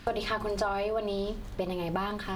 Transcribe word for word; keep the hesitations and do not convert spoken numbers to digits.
สวัสดีค่ะคุณจอยวันนี้เป็นยังไงบ้างคะ